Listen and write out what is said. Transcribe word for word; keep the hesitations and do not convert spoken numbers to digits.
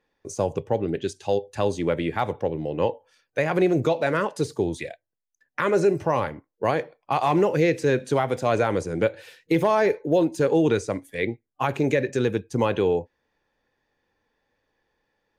solve the problem. It just told, tells you whether you have a problem or not. They haven't even got them out to schools yet. Amazon Prime, right? I, I'm not here to, to advertise Amazon, but if I want to order something, I can get it delivered to my door